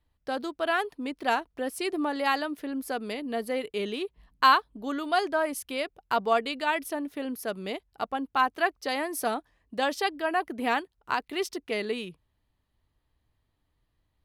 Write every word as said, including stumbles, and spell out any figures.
तदुपरान्त मित्रा प्रसिद्ध मलयालम फिल्मसबमे नजरि अयलीह आ गुलुमल द एस्केप आ बॉडीगार्ड सन फिल्मसबमे अपन पात्रक चयनसँ दर्शकगणक ध्यान आकृष्ट कयलीह।